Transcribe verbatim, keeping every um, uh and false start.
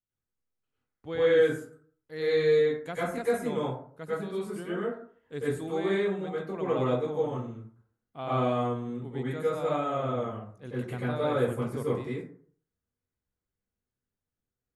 Pues eh, casi, casi no. Casi todo es streamer. Estuve un momento colaborando con... Um, ubicas a el que canta de Fuentes Ortiz.